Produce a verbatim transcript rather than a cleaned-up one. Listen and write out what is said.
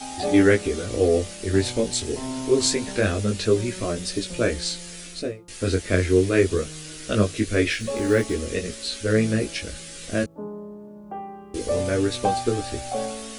irregular or irresponsible, will sink down until he finds his place, say, as a casual labourer, an occupation irregular in its very nature, and on no responsibility.